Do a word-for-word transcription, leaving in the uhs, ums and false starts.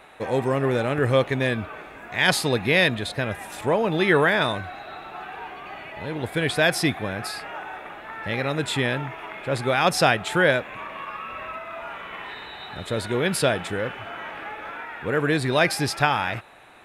Over under with that underhook, and then Astle again just kind of throwing Lee around. Able to finish that sequence. Hanging on the chin. Tries to go outside trip. Now tries to go inside trip. Whatever it is, he likes this tie.